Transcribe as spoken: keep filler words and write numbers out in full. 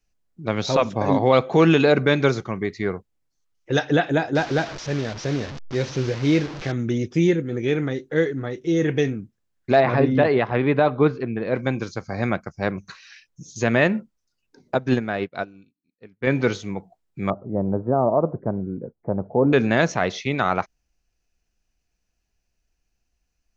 ده مش او صفحة، ال- هو كل الاير بندرز كانوا بيطيروا. لا لا لا لا لا، ثانيه ثانيه. يا استاذ زهير كان بيطير من غير ما ي... ما اير بند. لا يا ما حبيبي، ده بي يا حبيبي ده جزء من الاير بندرز، افهمك افهمك. زمان قبل ما يبقى ال- البندرز مك... م... يعني نازلين على الارض، كان كان كل الناس عايشين على